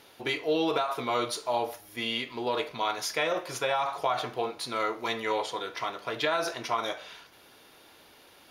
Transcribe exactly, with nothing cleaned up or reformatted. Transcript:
will be all about the modes of the melodic minor scale, because they are quite important to know when you're sort of trying to play jazz and trying to